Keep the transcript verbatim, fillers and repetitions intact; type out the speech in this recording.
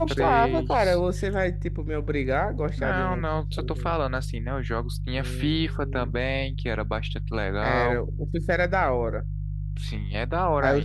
Gostava, cara. três. Você vai, tipo, me obrigar a gostar de Não, um. não, só tô falando assim, né? Os jogos tinha FIFA Hum, também, que era bastante legal. Era, o FIFA era da hora. Sim, é da hora. Aí